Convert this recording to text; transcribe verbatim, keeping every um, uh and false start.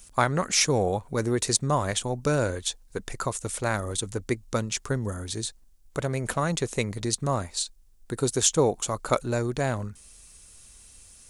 I am not sure whether it is mice or birds that pick off the flowers of the big bunch primroses, but I'm inclined to think it is mice, because the stalks are cut low down.